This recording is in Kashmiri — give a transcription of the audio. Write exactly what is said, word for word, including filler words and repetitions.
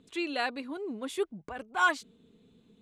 کیمسٹری لیبہِ ہُند مُشُک برداشت۔